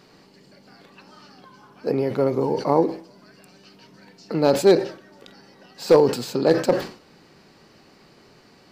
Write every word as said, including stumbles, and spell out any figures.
Then you're going to go out, and that's it. So to select a